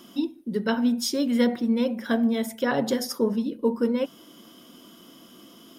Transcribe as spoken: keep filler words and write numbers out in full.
De Barvichier, Čaplínek, Gramňanská, Jastroví, Okonek.